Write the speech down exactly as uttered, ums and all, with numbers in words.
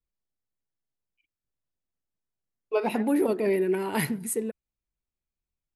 ما بحبوش هو كمان، انا البس اللي